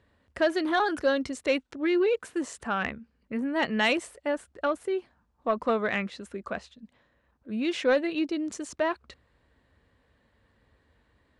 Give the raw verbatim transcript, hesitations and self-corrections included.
Cousin Helen's going to stay three weeks this time. Isn't that nice? Asked Elsie, while Clover anxiously questioned. Are you sure that you didn't suspect?